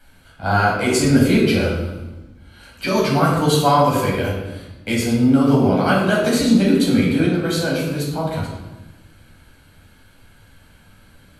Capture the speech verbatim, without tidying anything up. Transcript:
Uh, it's in the future. George Michael's father figure is another one. I've no, this is new to me, doing the research for this podcast.